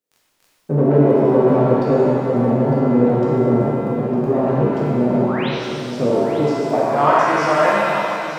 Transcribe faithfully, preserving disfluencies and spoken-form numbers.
And the way that the Lord God had taken from the multimeter to the and brought it to the so this is by God's design.